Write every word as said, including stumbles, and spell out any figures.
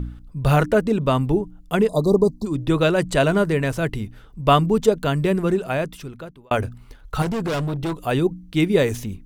भारतातील बांबू आणि अगरबत्ती उद्योगाला चालना देण्यासाठी बांबूच्या कांड्यांवरील आयात शुल्कात वाढ, खादी ग्रामोद्योग आयोग केवीआयसी